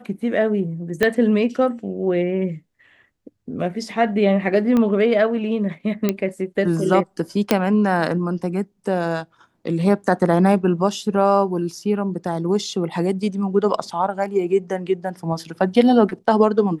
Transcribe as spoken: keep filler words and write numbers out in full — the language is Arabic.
كتير قوي، بالذات الميك اب، وما فيش حد يعني الحاجات دي مغرية قوي لينا يعني كستات كلنا. بالظبط. في كمان المنتجات آه، اللي هي بتاعت العناية بالبشرة والسيرم بتاع الوش والحاجات دي دي موجودة بأسعار غالية جدا جدا في مصر، فدي أنا لو جبتها برضو من